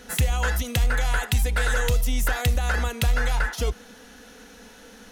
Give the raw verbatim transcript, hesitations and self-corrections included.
Sea Ochindanga, dice que los ochis saben dar mandanga. Show.